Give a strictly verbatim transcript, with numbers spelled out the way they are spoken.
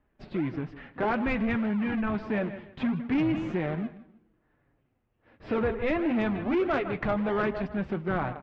Jesus. God made him who knew no sin to be sin, so that in him we might become the righteousness of God.